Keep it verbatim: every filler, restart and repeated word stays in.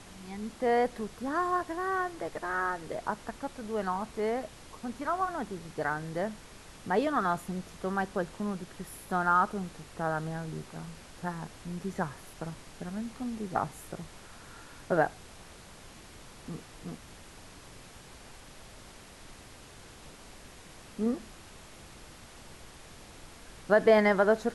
Niente, tutti, ah, grande, grande, ha attaccato due note, continuavano a dire grande, ma io non ho sentito mai qualcuno di più stonato in tutta la mia vita, cioè, un disastro, veramente un disastro. Vabbè, mm, mm, mm. Va bene, vado a cercare